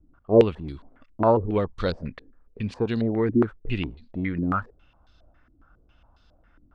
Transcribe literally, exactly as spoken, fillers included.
All of you, all who are present, consider me worthy of pity, do you not?